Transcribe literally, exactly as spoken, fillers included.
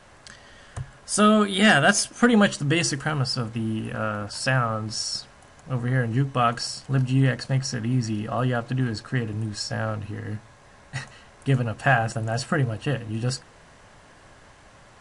So yeah, that's pretty much the basic premise of the uh, sounds over here in Jukebox. LibGX makes it easy. All you have to do is create a new sound here, given a path, and that's pretty much it. You just